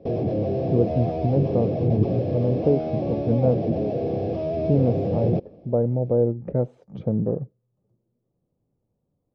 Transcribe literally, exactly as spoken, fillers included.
He was instrumental in the implementation of the Nazis' genocide by mobile gas chamber.